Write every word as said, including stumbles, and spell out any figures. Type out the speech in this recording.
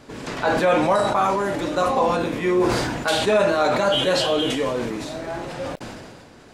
At yun, more power, good luck to all of you. At yun, uh, God bless all of you always.